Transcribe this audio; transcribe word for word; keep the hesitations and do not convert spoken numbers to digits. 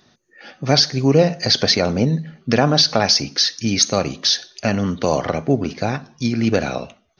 Va escriure especialment drames clàssics i històrics en un to republicà i liberal.